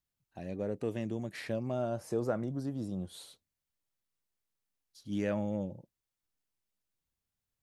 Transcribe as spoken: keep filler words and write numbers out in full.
Aí agora eu tô vendo uma que chama Seus Amigos e Vizinhos, que é um,